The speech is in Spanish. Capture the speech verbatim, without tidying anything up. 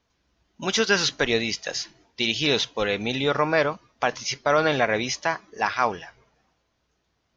Muchos de sus periodistas, dirigidos por Emilio Romero, participaron en la revista "La Jaula".